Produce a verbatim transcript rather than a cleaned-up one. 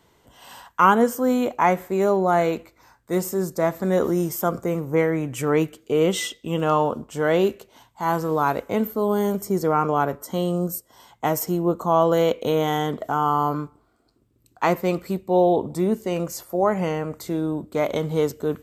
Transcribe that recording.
Honestly, I feel like this is definitely something very Drake-ish. You know, Drake has a lot of influence. He's around a lot of things, as he would call it. And um, I think people do things for him to get in his good